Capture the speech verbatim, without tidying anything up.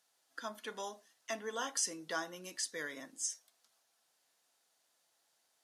comfortable, and relaxing dining experience.